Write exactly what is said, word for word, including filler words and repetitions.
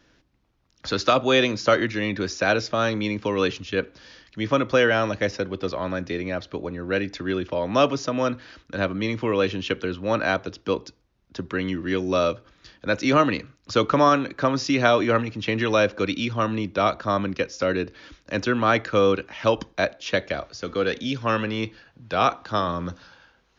So stop waiting and start your journey to a satisfying, meaningful relationship. It can be fun to play around, like I said, with those online dating apps, but when you're ready to really fall in love with someone and have a meaningful relationship, there's one app that's built to bring you real love, and that's eHarmony. So come on, come see how eHarmony can change your life. Go to e harmony dot com and get started. Enter my code HELP at checkout. So go to e harmony dot com